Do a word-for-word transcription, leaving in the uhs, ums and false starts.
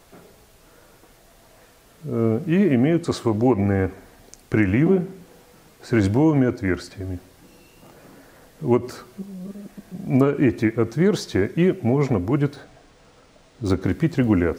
И имеются свободные приливы с резьбовыми отверстиями. Вот на эти отверстия и можно будет закрепить регулятор.